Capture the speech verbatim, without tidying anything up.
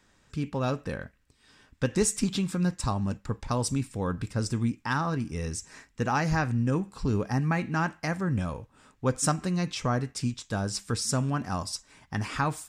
people out there. But this teaching from the Talmud propels me forward because the reality is that I have no clue and might not ever know what something I try to teach does for someone else and how